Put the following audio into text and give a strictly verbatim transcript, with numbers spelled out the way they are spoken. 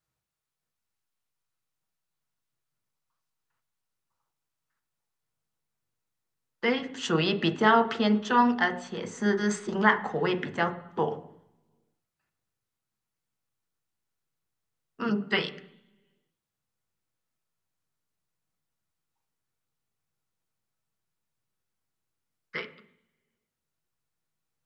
对，属于比较偏重，而且是辛辣口味比较多。嗯，对，对。